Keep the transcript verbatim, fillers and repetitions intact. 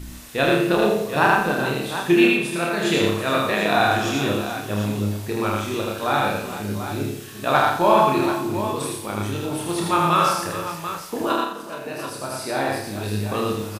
Ela então rapidamente cria um estratagema. Ela pega a argila, é uma, tem uma argila clara, ela cobre o rosto com a argila como se fosse uma máscara. Uma máscara dessas faciais que de vez em quando